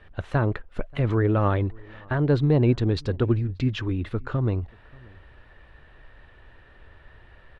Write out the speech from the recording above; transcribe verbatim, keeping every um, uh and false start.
a thank for every line, and as many to Mister W. Didgweed for coming.